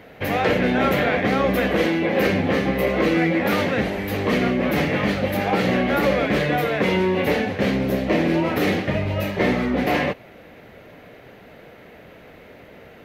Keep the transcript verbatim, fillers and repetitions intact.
Crossing over Elvis. Like Elvis. Crossing over Elvis.